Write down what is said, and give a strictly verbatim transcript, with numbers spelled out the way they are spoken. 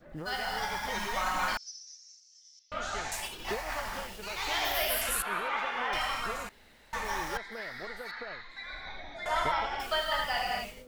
Yes, ma'am. What does that say?